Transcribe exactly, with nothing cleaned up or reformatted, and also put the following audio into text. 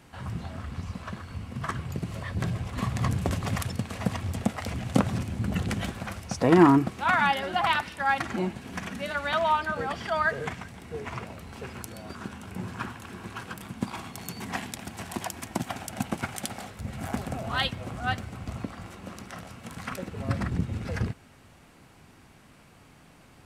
Stay on. All right, it was a half stride. Yeah. It's either real long or real short. Light, bud.